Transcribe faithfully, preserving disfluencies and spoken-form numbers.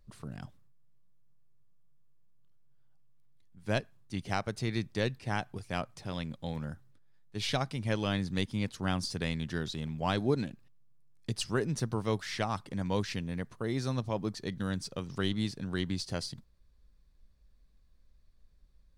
for now. Vet decapitated dead cat without telling owner. This shocking headline is making its rounds today in New Jersey, and why wouldn't it? It's written to provoke shock and emotion, and it preys on the public's ignorance of rabies and rabies testing.